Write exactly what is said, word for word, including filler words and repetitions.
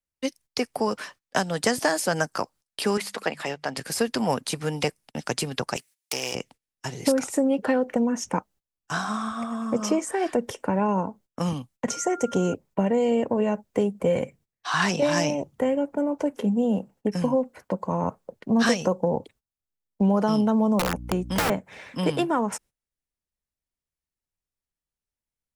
それってこう、あの、ジャズダンスはなんか教室とかに通ったんですか？それとも自分でなんかジムとか行って、あれです教か？室に通ってました。で小あさい時から、あー、うん。小さい時バレエをやっていて、はいはい。で、大学の時にヒッうん。プホップとか、もうちょっはい。とこう、モダンうん。なものをやっていうん。て、で、うん。今は